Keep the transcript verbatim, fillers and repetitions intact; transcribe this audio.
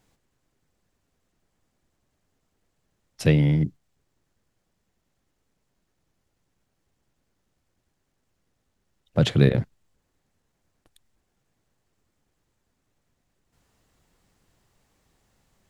Sim, pode crer.